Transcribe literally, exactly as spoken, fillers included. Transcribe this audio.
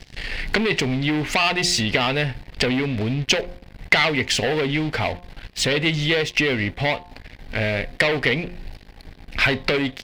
咁你仲要花啲時間咧，就要滿足交易所嘅要求，寫啲 E S G 嘅 report， 誒、呃、究竟係對